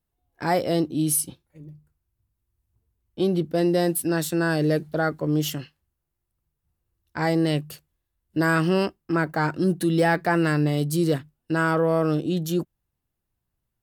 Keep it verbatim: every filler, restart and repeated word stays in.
I N E C Independent National Electoral Commission I N E C na-ahụ maka ntụliaka na Naịjirịa na-arụ ọrụ iji